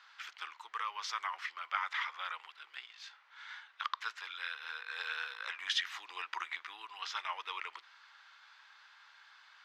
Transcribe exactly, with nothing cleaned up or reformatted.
الفتنة الكبرى وصنعوا فيما بعد حضارة متميزة. اقتتل اليوسفون والبرجبيون وصنعوا دولة متميزة.